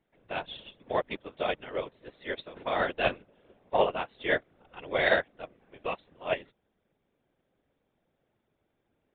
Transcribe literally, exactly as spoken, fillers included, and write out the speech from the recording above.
that more people have died on our roads this year so far than all of last year, and aware that we've lost some lives.